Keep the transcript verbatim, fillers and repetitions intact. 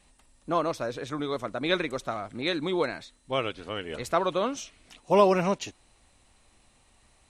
No, no, es, es lo único que falta. Miguel Rico estaba. Miguel, muy buenas. Buenas noches, familia. ¿Está Brotons? Hola, buenas noches.